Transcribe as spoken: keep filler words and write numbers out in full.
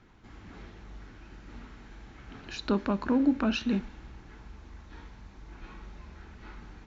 что по кругу пошли